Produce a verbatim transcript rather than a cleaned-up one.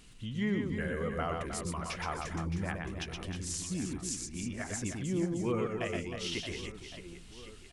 You know about as much how to manage a conspiracy as if you were a chicken.